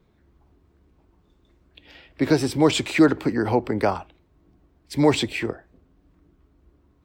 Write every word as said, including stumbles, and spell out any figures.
Because it's more secure to put your hope in God. It's more secure.